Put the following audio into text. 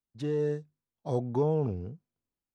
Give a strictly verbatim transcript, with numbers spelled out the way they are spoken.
jẹ́ ọgọ́rùn-ún.